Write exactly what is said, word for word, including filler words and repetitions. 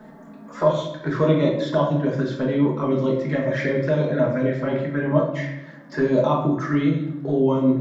First, before I get started with this video, I would like to give a shout out and a very thank you very much to Apple Tree oh one